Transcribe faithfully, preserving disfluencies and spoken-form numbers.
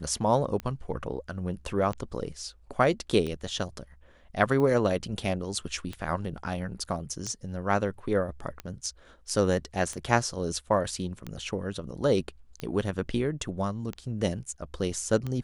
a small open portal and went throughout the place, quite gay at the shelter, everywhere lighting candles which we found in iron sconces in the rather queer apartments, so that, as the castle is far seen from the shores of the lake, it would have appeared to one looking thence a place suddenly